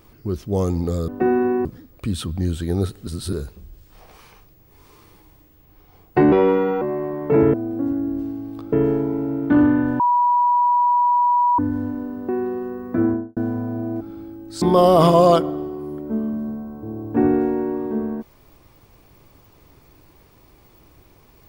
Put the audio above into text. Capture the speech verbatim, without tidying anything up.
with one uh, piece of music, and this, this is it. My heart